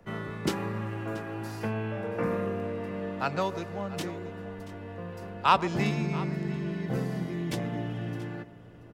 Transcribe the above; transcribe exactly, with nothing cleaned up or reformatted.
I know that one day I'll be leaving.